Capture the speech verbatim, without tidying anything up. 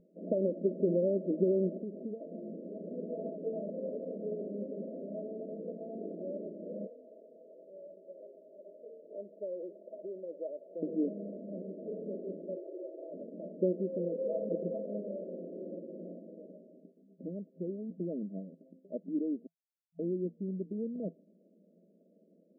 Sans notre témoin, je dirais une chose. I'm sorry, oh my God, thank you. Thank you so much. Can't say we blame her. A few days earlier seemed to be enough.